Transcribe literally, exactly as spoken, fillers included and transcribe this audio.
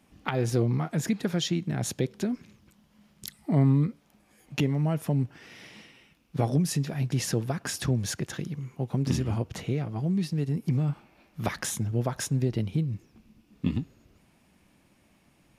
Also, es gibt ja verschiedene Aspekte. Um, gehen wir mal vom, warum sind wir eigentlich so wachstumsgetrieben? Wo kommt es mhm. überhaupt her? Warum müssen wir denn immer wachsen? Wo wachsen wir denn hin? Mhm.